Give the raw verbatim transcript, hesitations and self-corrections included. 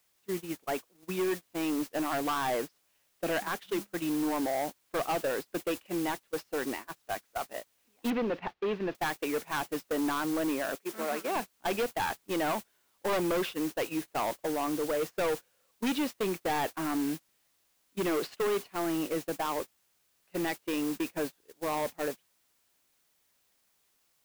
through these like weird things in our lives that are actually pretty normal for others, but they connect with certain aspects of it. Yeah. Even the even the fact that your path has been nonlinear, people mm-hmm. are like, yeah, I get that, you know, or emotions that you felt along the way. So we just think that, um, you know, storytelling is about connecting because we're all a part of